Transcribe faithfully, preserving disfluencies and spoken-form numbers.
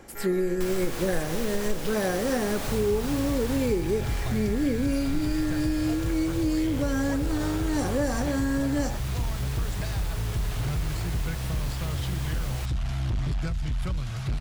ஸ்ரீ கர்ப்ப puri Definitely feeling it.